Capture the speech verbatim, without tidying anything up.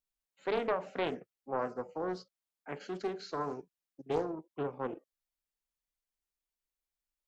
"Afraid Afraid" was the first acoustic song Dave Grohl